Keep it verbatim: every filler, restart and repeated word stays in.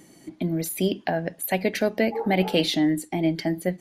in receipt of psychotropic medications and intensive